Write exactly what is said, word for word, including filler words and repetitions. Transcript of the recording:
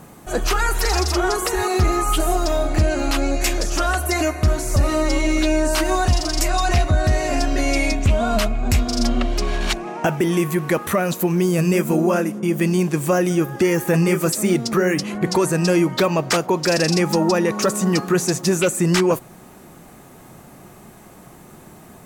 I trust in the process, so good. I trust in the process. You never, you never let me drop. I believe you got plans for me, I never worry. Even in the valley of death, I never see it blurry. Because I know you got my back, oh God, I never worry. I trust in your process, Jesus, in you I